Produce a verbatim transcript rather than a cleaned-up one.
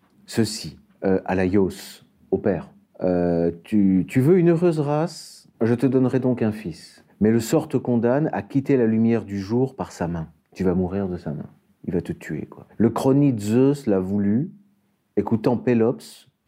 ceci, euh, alaios, au père. Euh, tu, tu veux une heureuse race, je te donnerai donc un fils. Mais le sort te condamne à quitter la lumière du jour par sa main. Tu vas mourir de sa main. Il va te tuer, quoi. Le chronide Zeus l'a voulu, écoutant Pélops,